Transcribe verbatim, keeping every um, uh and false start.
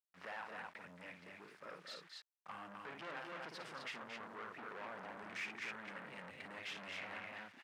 that one connected with folks. Um, but again, I think it's a function of where people are in their leadership journey and the connection they have.